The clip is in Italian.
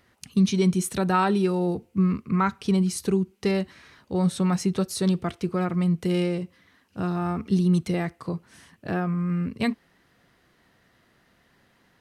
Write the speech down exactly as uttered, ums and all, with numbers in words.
incidenti stradali o mh, macchine distrutte o insomma situazioni particolarmente uh, limite, ecco. Um, e anche